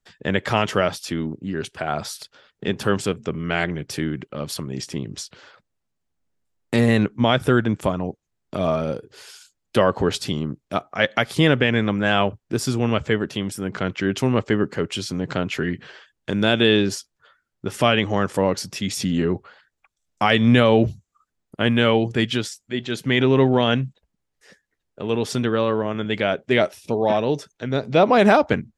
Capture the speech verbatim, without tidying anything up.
and a contrast to years past in terms of the magnitude of some of these teams. And my third and final uh, dark horse team, I, I can't abandon them now. This is one of my favorite teams in the country. It's one of my favorite coaches in the country, and that is the Fighting Horned Frogs at T C U. I know, I know they just they just made a little run, a little Cinderella run, and they got they got throttled, and that, that might happen.